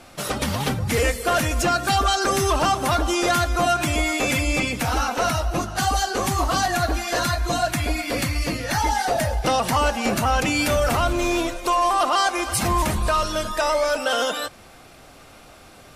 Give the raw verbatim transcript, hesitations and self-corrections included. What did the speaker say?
के कर जगवलू ह भगिया गोरी कहा पुतवलू ह अगिया गोरी तो हरी हरी ओढ़नी तो हर छूटल कवन